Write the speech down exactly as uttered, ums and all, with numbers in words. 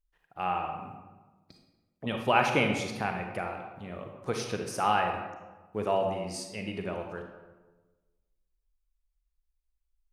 Um, you know, Flash games just kind of got, you know, pushed to the side with all these indie developers